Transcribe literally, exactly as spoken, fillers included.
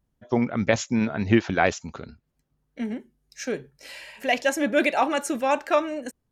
Zeitpunkt am besten an Hilfe leisten können. Mhm. Schön. Vielleicht lassen wir Birgit auch mal zu Wort kommen.